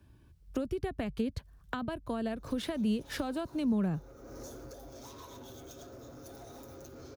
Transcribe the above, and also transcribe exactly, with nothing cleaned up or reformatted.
প্রতিটা প্যাকেট আবার কলার খোসা দিয়ে সযত্নে মোড়া।